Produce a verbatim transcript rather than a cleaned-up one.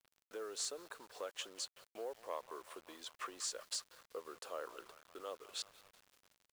There are some complexions more proper for these precepts of retirement than others.